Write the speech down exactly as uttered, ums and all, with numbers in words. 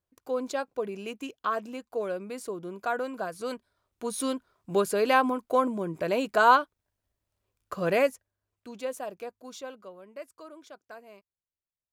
कोनशाक पडिल्ली ती आदली कोळंबी सोदून काडून घासून पुसून बसयल्या म्हूण कोण म्हणटले हिका? खरेंच तुजेसारके कुशल गवंडेच करूंक शकतात हें.